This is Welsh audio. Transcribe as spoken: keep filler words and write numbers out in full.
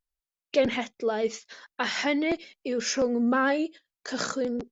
genhedlaeth, a hynny yw rhwng Mai, cychwyn